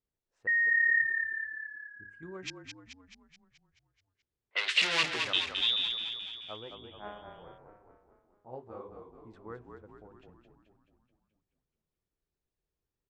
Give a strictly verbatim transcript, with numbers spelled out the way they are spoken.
If you were, if you want to jump, I'll let you have it. Although he's worth a fortune.